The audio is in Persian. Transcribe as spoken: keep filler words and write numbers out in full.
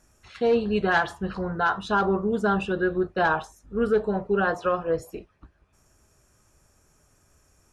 خیلی درس میخوندم. شب و روزم شده بود درس. روز کنکور از راه رسید.